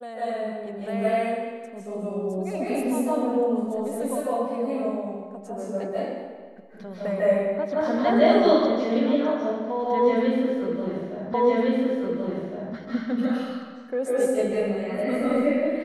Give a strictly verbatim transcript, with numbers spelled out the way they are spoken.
플랜인데 저도 성향이 비슷하면 더 재밌을 것 같긴 해요. 같이 놀 때. 그쵸. 네. 사실 반대도 반대도 더 재밌긴 재밌긴 하죠. 하죠. 더 더 재밌을 재밌을 수도 수도 있어요. 있어요. 더 더 재밌을 재밌을 수도 수도 있어요. 있어요. 그럴 수도 그럴 수 있겠네요. 있겠네요.